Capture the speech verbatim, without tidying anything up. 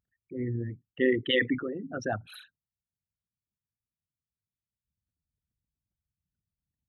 Eh, qué, qué épico, ¿eh? O sea,